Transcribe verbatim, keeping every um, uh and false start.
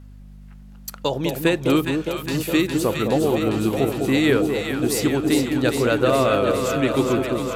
Hormis le fait de kiffer tout simplement, de, de profiter, de siroter une pina colada euh, sous les cocotiers.